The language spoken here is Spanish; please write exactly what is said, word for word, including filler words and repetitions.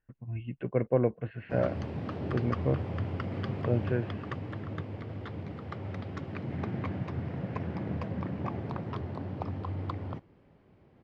y tu cuerpo lo procesa pues mejor. Entonces,